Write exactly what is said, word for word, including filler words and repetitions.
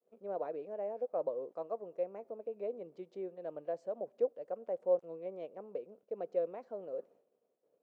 Nhưng mà bãi biển ở đây rất là bự, còn có vườn cây mát với mấy cái ghế nhìn chill chill, nên là mình ra sớm một chút để cắm tai phone ngồi nghe nhạc ngắm biển. Khi mà trời mát hơn nữa